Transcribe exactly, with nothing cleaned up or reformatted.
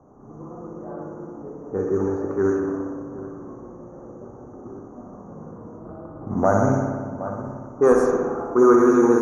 Yeah, given the security. Money? Money? Yes, we were using this